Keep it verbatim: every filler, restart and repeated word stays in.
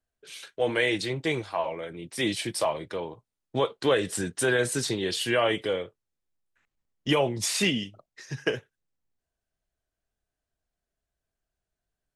我们已经定好了，你自己去找一个位位置，这件事情也需要一个勇气。